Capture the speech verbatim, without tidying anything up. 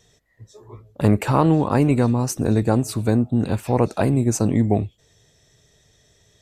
Ein Kanu einigermaßen elegant zu wenden erfordert einiges an Übung.